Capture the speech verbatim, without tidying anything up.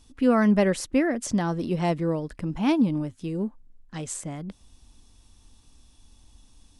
"You are in better spirits now that you have your old companion with you," I said.